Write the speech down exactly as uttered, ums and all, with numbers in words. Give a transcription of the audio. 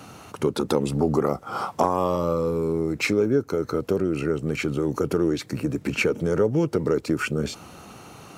кто-то там с бугра, а человека, который уже, значит, у которого есть какие-то печатные работы, обратившись